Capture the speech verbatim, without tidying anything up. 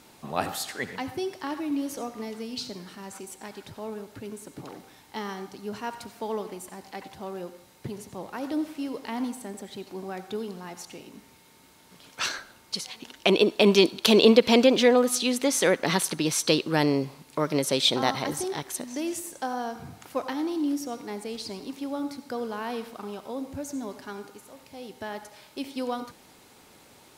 live stream. I think every news organization has its editorial principle, and you have to follow this ed editorial principle. I don't feel any censorship when we're doing live stream. Just, and, and can independent journalists use this, or it has to be a state-run organization that uh, has I think access? This, uh, for any news organization, if you want to go live on your own personal account, it's okay. But if you want